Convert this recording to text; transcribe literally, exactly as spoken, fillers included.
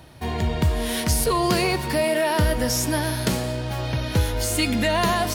с улыбкой радостно всегда.